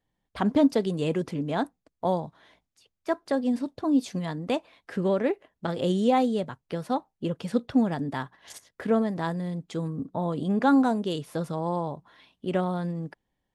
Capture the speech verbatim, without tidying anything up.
단편적인 예로 들면, 어, 직접적인 소통이 중요한데, 그거를 막 에이아이에 맡겨서 이렇게 소통을 한다. 그러면 나는 좀, 어, 인간관계에 있어서 이런